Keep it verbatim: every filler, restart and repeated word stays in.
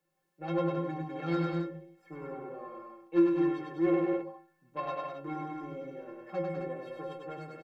not only moving beyond through uh, eight years of real law, but moving the uh, country as first president